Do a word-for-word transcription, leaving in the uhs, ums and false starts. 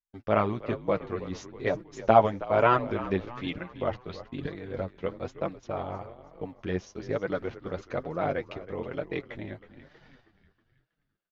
imparato tutti e quattro gli stili. Stavo imparando il delfino, il quarto stile, che peraltro è abbastanza complesso sia per l'apertura scapolare che proprio per la tecnica.